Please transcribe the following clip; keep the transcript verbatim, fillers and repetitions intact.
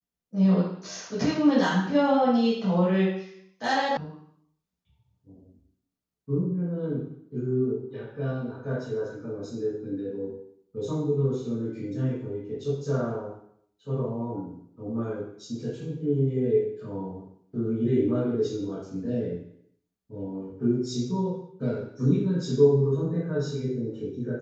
네. 어 어떻게 보면 남편이 저를 따라 어. 그러면은 그 약간 아까 제가 잠깐 말씀드렸던 대로 여성분으로서는 굉장히 거의 개척자처럼 정말 진짜 초기에 어, 그 일에 임하게 되시는 것 같은데 어, 그 직업, 그러니까 군인을 직업으로 선택하시게 된 계기가